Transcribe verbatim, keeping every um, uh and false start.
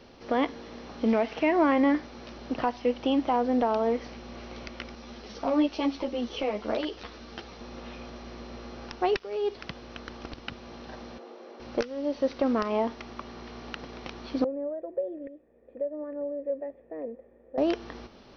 plant in North Carolina. It costs fifteen thousand dollars. It's only chance to be cured, right? Right, Breed? This is his sister Maya. She's only a little baby. She doesn't want to lose her best friend, right?